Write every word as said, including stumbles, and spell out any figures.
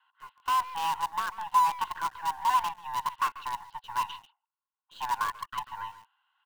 Firstly, I had not been very difficult to impersonate you as a factor in the situation. She remarked playfully.